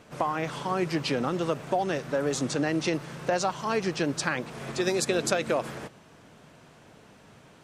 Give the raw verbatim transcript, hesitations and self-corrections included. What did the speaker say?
By hydrogen. Under the bonnet there isn't an engine, there's a hydrogen tank. Do you think it's going to take off?